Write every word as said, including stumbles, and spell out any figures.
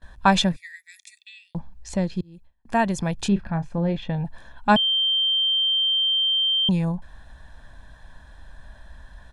I shall hear about you all, said he. That is my chief consolation. I you.